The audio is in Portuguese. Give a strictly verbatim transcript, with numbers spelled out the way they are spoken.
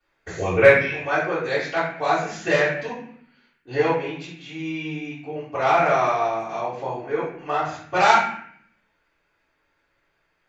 O Andretti? O Michael Andretti está quase certo realmente de comprar a, a Alfa Romeo, mas para